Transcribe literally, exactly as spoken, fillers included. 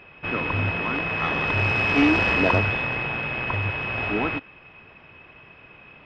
So, one hour, two minutes, one.